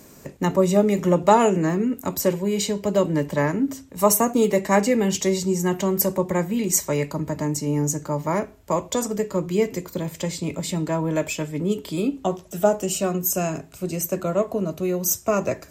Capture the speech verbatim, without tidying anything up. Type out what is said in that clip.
Na poziomie globalnym obserwuje się podobny trend. W ostatniej dekadzie mężczyźni znacząco poprawili swoje kompetencje językowe, podczas gdy kobiety, które wcześniej osiągały lepsze wyniki, od dwa tysiące dwudziestego roku notują spadek